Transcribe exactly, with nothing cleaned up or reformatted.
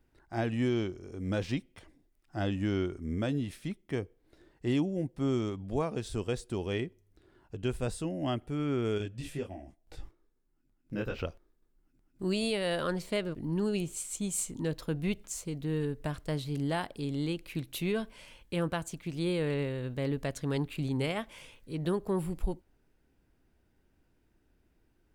Un lieu magique, un lieu magnifique et où on peut boire et se restaurer de façon un peu différente. Natacha. Oui, euh, en effet, nous ici, notre but, c'est de partager la et les cultures, et en particulier euh, ben, le patrimoine culinaire. Et donc, on vous propose